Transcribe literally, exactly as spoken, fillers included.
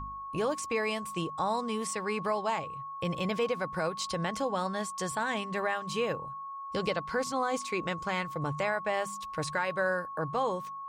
You'll experience the all-new Cerebral Way, an innovative approach to mental wellness designed around you. You'll get a personalized treatment plan from a therapist, prescriber, or both